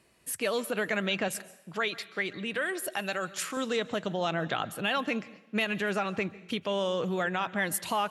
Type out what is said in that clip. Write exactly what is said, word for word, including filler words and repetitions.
skills that are going to make us great, great leaders and that are truly applicable on our jobs. And I don't think managers, I don't think people who are not parents talk